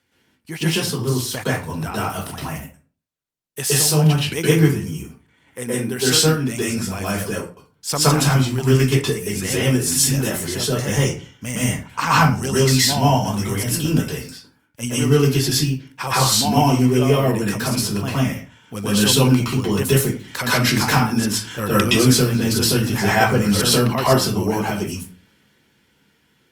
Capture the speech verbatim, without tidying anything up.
You're just, You're just a little speck on the dot of the planet. It's, it's so, so much bigger, bigger than you. And, and there's, there's certain things in life that sometimes, sometimes you really get to examine and see that for yourself. That, hey, man, I'm really small on the grand scheme of things. And you really get to see how small you really are when it comes to the planet. When there's so many people in different countries, continents that are doing certain things, or certain things are happening, or certain parts of the world have an